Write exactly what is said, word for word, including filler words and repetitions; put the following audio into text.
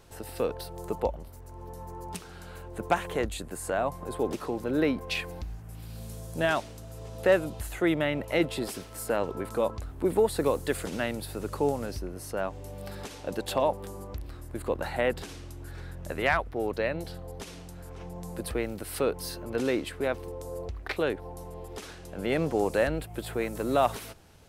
the foot, the bottom. The back edge of the sail is what we call the leech. Now, they're the three main edges of the sail that we've got. We've also got different names for the corners of the sail. At the top, we've got the head. At the outboard end, between the foot and the leech, we have clew. And the inboard end, between the luff